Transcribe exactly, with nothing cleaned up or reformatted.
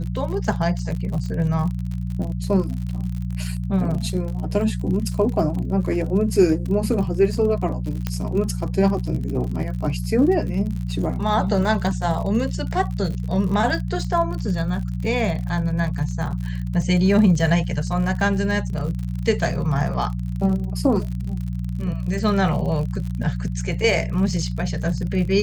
っとおむつ履いてた気がするな。あ、そうなんだ。うん。うちも新しくおむつ買おうかな。なんかいや、おむつもうすぐ外れそうだからと思ってさ、おむつ買ってなかったんだけど、まあやっぱ必要だよね、しばらくまあ、あね。となんかさ、おむつパッと、おまるっとしたおむつじゃなくて、あのなんかさ、まあ、生理用品じゃないけど、そんな感じのやつが売ってたよ、前は。あ、そうなんだ。うん。で、そんなのをくっ、くっつけて、もし失敗しちゃったら、それベイベ